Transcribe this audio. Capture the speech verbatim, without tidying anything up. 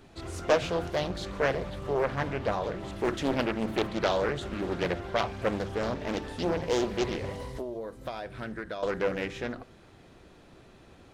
Special thanks credit for one hundred dollars. For two hundred fifty dollars, you will get a prop from the film and a Q and A video. For five hundred dollars donation,